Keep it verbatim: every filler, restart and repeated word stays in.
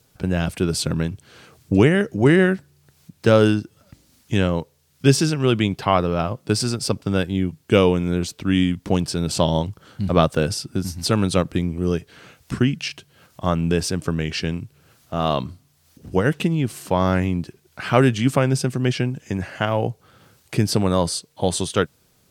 happened after the sermon. Where where does, you know, this isn't really being taught about. This isn't something that you go and there's three points in a song mm-hmm. about this. Mm-hmm. Sermons aren't being really preached on this information. Um, where can you find, how did you find this information, and how can someone else also start